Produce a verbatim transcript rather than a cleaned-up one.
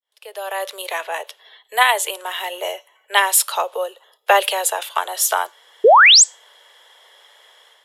که دارد می رود. نه از این محله، نه از کابل، بلکه از افغانستان.